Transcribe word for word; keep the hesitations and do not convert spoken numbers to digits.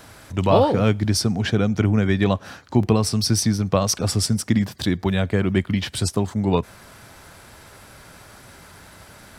V dobách, oh. kdy jsem o šedém trhu nevěděla, koupila jsem si Season Pass k Assassin's Creed tři, po nějaké době klíč přestal fungovat.